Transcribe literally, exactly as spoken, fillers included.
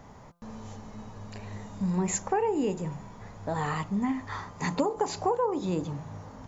мы скоро едем. Ладно, надолго скоро уедем.